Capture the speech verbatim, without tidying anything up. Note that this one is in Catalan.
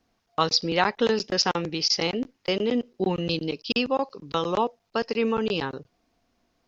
Els miracles de Sant Vicent tenen un inequívoc valor patrimonial.